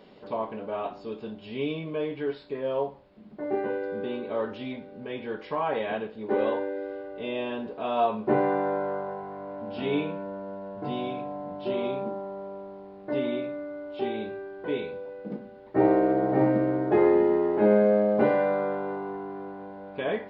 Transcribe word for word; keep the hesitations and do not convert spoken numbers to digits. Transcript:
we're talking about. So it's a G major scale, being or G major triad, if you will, and um, G, D, G, D, G, B. Okay?